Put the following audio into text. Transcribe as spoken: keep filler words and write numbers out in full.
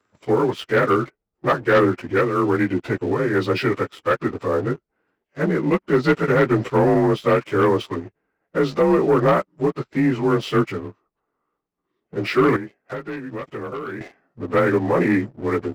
The floor was scattered, not gathered together, ready to take away, as I should have expected to find it, and it looked as if it had been thrown aside carelessly, as though it were not what the thieves were in search of. And surely, had they left in a hurry, the bag of money would have been